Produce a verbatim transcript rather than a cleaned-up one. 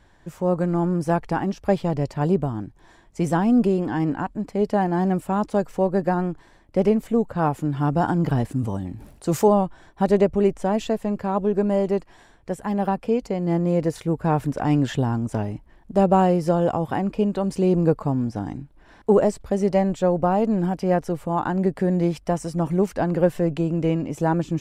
vorgenommen, sagte ein Sprecher der Taliban. Sie seien gegen einen Attentäter in einem Fahrzeug vorgegangen, der den Flughafen habe angreifen wollen. Zuvor hatte der Polizeichef in Kabul gemeldet, dass eine Rakete in der Nähe des Flughafens eingeschlagen sei. Dabei soll auch ein Kind ums Leben gekommen sein. U S-Präsident Joe Biden hatte ja zuvor angekündigt, dass es noch Luftangriffe gegen den Islamischen